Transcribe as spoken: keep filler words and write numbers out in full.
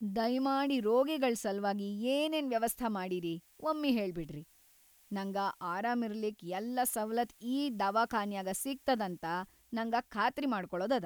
ದಯಮಾಡಿ ರೋಗಿಗಳ್ ಸಲ್ವಾಗಿ ಏನೇನ್ ವ್ಯವಸ್ಥಾ ಮಾಡಿರಿ ವಮ್ಮಿ ಹೇಳ್ಬಿಡ್ರಿ. ನಂಗ ಆರಾಮಿರ್ಲಿಕ್ ಯಲ್ಲಾ ಸವಲತ್ ಈ ದವಾಖಾನ್ಯಾಗ ಸಿಗ್ತದಂತ ನಂಗ ಖಾತ್ರಿ ಮಾಡ್ಕೊಳದದ.